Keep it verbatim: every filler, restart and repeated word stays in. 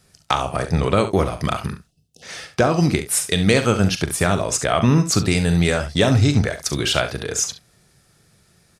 Arbeiten oder Urlaub machen. Darum geht's in mehreren Spezialausgaben, zu denen mir Jan Hegenberg zugeschaltet ist.